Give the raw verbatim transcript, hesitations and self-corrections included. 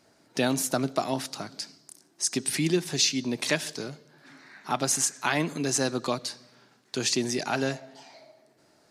der uns damit beauftragt. Es gibt viele verschiedene Kräfte, aber es ist ein und derselbe Gott, durch den sie alle